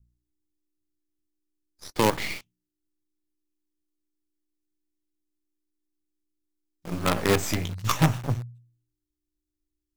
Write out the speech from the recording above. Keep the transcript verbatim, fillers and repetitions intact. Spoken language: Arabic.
ستور لا ياسين